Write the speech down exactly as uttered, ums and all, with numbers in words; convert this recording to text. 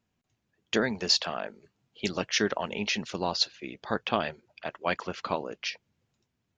During this time, he lectured on ancient philosophy part-time at Wycliffe College.